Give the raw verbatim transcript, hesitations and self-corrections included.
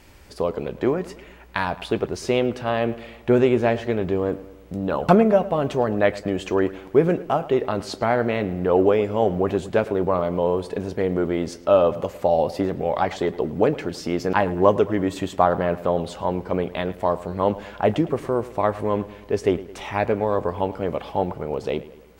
Still like gonna do it? Absolutely, but at the same time, do I think he's actually gonna do it? No. Coming up onto our next news story, we have an update on Spider-Man No Way Home, which is definitely one of my most anticipated movies of the fall season, or actually at the winter season. I love the previous two Spider-Man films, Homecoming and Far From Home. I do prefer Far From Home, just a tad bit more over Homecoming, but Homecoming was a